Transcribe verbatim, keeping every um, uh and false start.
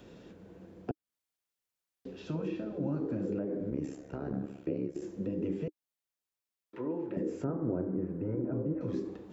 Social workers like Miz Tan face the defense prove that someone is being abused.